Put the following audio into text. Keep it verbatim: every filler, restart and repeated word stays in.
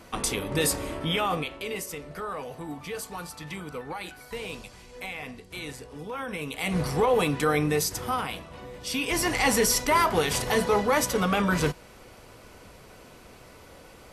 to this young, innocent girl who just wants to do the right thing and is learning and growing during this time. She isn't as established as the rest of the members of